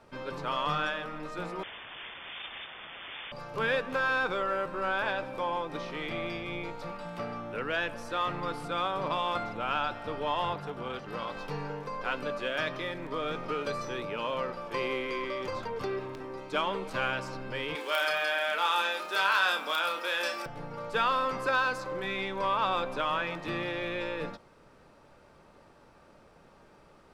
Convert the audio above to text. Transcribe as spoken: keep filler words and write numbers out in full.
The times is with never a breath for the sheet. The red sun was so hot that the water would rot, and the decking would blister your feet. Don't ask me where I've damn well been, don't ask me what I did.